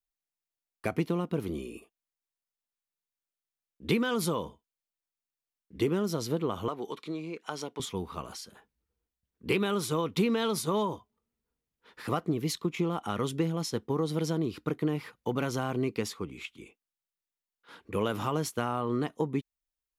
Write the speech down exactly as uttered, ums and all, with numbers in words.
Kapitola první. Dymelzo! Dymelza zvedla hlavu od knihy a zaposlouchala se. Dymelzo, Dymelzo! Chvatně vyskočila a rozběhla se po rozvrzaných prknech obrazárny ke schodišti. Dole v hale stál neobyčejný